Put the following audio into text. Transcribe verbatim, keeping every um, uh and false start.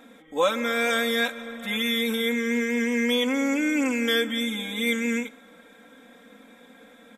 وما يأتيهم من نبي